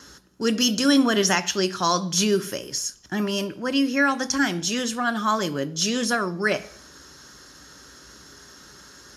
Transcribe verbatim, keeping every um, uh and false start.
would be doing what is actually called Jew face. I mean, what do you hear all the time? Jews run Hollywood. Jews are rich.